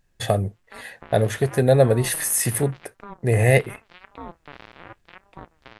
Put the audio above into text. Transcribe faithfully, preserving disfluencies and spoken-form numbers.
عني. انا مشكلتي ان انا ماليش في السي فود نهائي.